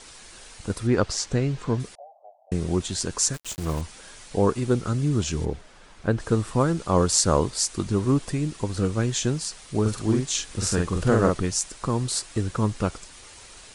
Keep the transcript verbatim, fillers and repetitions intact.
that we abstain from anything which is exceptional or even unusual, and confine ourselves to the routine observations with which the psychotherapist comes in contact.